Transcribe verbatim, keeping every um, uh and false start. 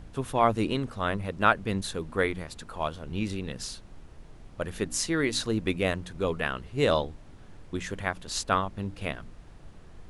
So far the incline had not been so great as to cause uneasiness, but if it seriously began to go downhill, we should have to stop and camp.